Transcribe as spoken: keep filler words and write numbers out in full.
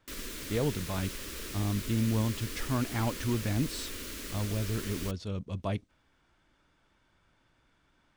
the elder bike, um, being willing to turn out to events, uh, whether it was a, a bike